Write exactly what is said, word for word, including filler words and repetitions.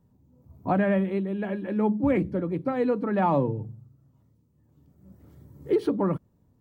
Ahora, el, el, el, lo opuesto, lo que está del otro lado. Eso por lo